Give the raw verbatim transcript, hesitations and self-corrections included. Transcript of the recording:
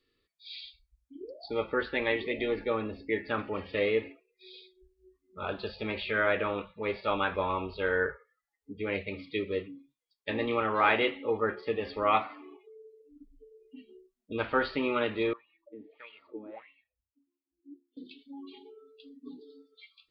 So the first thing I usually do is go in the Spirit Temple and save, uh, just to make sure I don't waste all my bombs or do anything stupid. And then you want to ride it over to this rock. And the first thing you want to do is kill this boy.